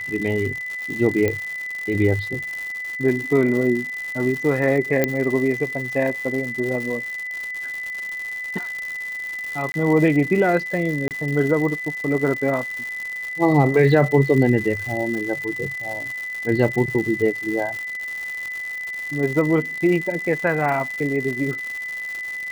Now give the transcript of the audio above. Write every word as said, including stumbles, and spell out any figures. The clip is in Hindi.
अभी मैं ये- जो भी है ए बी एफ से। बिल्कुल वही। अभी तो है, खैर मेरे को भी ऐसे पंचायत का तो इंतजार बहुत। आपने वो देखी थी लास्ट टाइम, ऐसे मिर्जापुर को फॉलो करते हो आप? हाँ हाँ, मिर्जापुर तो मैंने देखा है, मिर्जापुर देखा है, मिर्जापुर टू भी देख लिया है। मिर्जापुर थ्री का कैसा रहा आपके लिए रिव्यू?